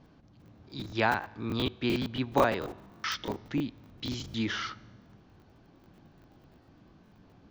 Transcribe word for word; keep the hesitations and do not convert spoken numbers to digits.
Я не перебиваю, что ты пиздишь.